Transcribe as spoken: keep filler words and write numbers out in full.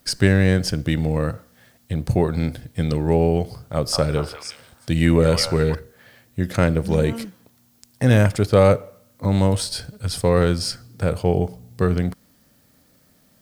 experience and be more important in the role outside of the U S where you're kind of like yeah. an afterthought almost as far as that whole birthing